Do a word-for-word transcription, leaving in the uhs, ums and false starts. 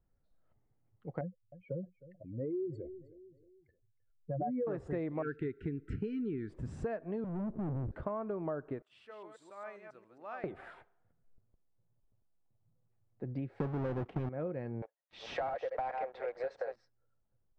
Okay, sure, sure. Amazing. The real estate market continues to set new records. Condo market shows signs of life. The defibrillator came out and shot it back into existence.